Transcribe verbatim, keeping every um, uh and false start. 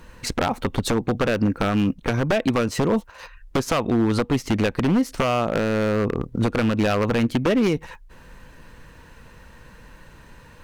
справ, тобто цього попередника ка ге бе, Іван Сіров, писав у записці для керівництва, зокрема для Лаврентія Берії,